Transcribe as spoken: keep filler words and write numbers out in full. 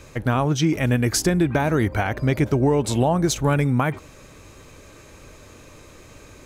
Technology and an extended battery pack make it the world's longest running micro